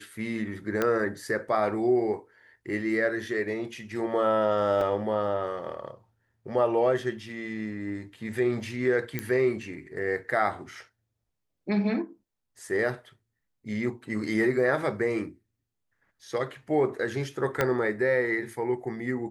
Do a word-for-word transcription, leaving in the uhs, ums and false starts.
filhos grandes, separou. Ele era gerente de uma, uma, uma loja de que vendia, que vende é, carros, Uhum. certo? E, o- e ele ganhava bem. Só que, pô, a gente trocando uma ideia, ele falou comigo